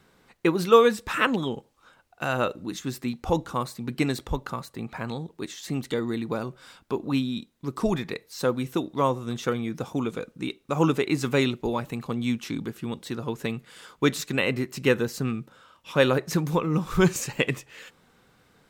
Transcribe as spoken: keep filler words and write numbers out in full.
It was Laura's panel, uh, which was the podcasting, beginners podcasting panel, which seemed to go really well, but we recorded it. So we thought rather than showing you the whole of it, the, the whole of it is available, I think, on YouTube if you want to see the whole thing. We're just going to edit together some highlights of what Laura said.